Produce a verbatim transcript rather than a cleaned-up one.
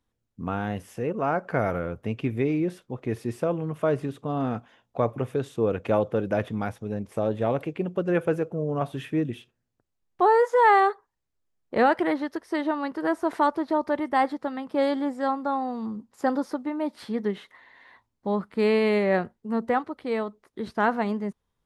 Mas sei lá, cara, tem que ver isso, porque se esse aluno faz isso com a, com a professora, que é a autoridade máxima dentro de sala de aula, o que que não poderia fazer com os nossos filhos? Pois é, eu acredito que seja muito dessa falta de autoridade também que eles andam sendo submetidos. Porque no tempo que eu estava ainda